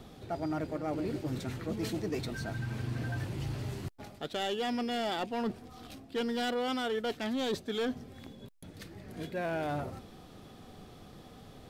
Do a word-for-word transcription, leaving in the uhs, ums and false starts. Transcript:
तापर कटवा बोली कहछन प्रतिश्रुति दैछन सर। अच्छा आज्ञा माने आपण केन गाँव रो ना एटा कहीं आइसतिले? एटा